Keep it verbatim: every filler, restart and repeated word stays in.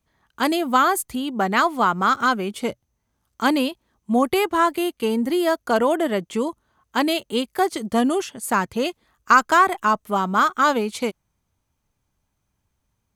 અને વાંસથી બનાવવામાં આવે છે અને મોટે ભાગે કેન્દ્રીય કરોડરજ્જુ અને એક જ ધનુષ સાથે આકાર આપવામાં આવે છે.